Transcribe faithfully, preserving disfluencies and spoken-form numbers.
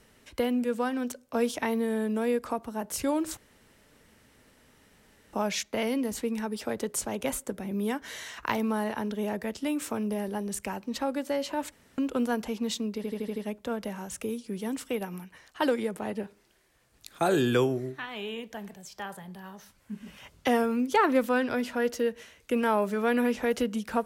denn wir wollen uns euch eine neue Kooperation vorstellen. Deswegen habe ich heute zwei Gäste bei mir. Einmal Andrea Göttling von der Landesgartenschaugesellschaft und unseren technischen Direktor der H S G, Julian Fredermann. Hallo ihr beide. Hallo. Hi, danke, dass ich da sein darf. Ähm, ja, wir wollen euch heute, genau, wir wollen euch heute die Kooperation